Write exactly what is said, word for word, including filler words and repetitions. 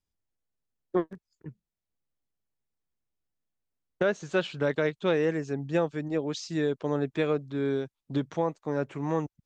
Ouais, c'est ça, je suis d'accord avec toi. Et elles, elles aiment bien venir aussi euh, pendant les périodes de, de pointe quand il y a tout le monde.